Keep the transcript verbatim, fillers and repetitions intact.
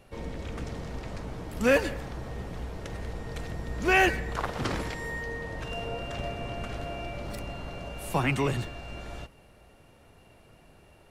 Lynn? Lynn! Find Lynn.